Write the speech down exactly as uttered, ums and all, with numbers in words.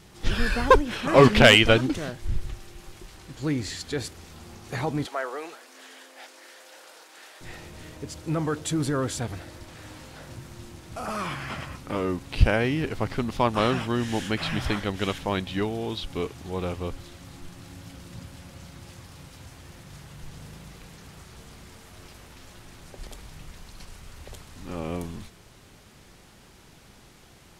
You're badly hurt. Okay then. Doctor. Please, just help me to my room. It's number two oh seven. Okay, if I couldn't find my own room, what makes me think I'm gonna find yours, but whatever. Um...